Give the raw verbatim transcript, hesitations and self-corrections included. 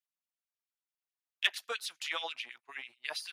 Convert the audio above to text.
Experts of geology agree, yesterday